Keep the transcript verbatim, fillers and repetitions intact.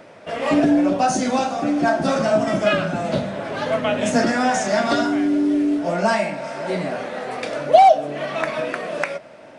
Me lo pasa igual con mi tractor que algunos con el ordenador. Este tema se llama Online.